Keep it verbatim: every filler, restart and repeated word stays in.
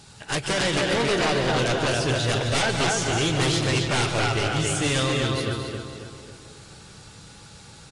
À Carrel, condamnable de la place Gerbat, dessiné, imaginé par des lycéens.